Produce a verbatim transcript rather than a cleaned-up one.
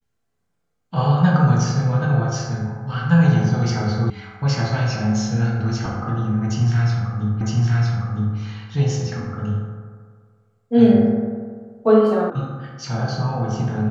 哦，那个我吃过，那个我吃过，哇，那个也是我小时候，我小时候还喜欢吃很多巧克力，那个金沙巧克力，金沙巧克力，瑞士巧克力。嗯，嗯，我也喜欢。嗯，小的时候我记得